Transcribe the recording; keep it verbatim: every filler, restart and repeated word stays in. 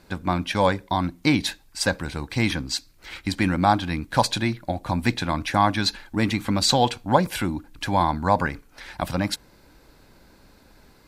of Mountjoy on eight separate occasions. He's been remanded in custody or convicted on charges ranging from assault right through to armed robbery. And for the next